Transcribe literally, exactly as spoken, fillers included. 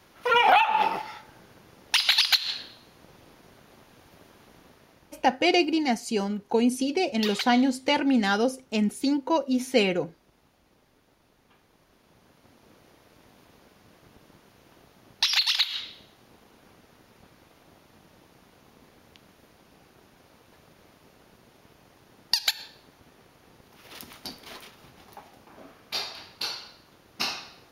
Esta peregrinación coincide en los años terminados en cinco y cero.